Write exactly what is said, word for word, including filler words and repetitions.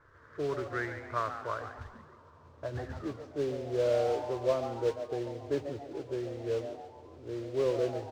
four degree pathway, and it's, it's the uh, the one that the business, the uh, the World Energy